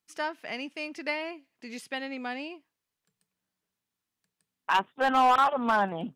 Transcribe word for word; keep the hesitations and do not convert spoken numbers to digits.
stuff? Anything today? Did you spend any money? I spent a lot of money.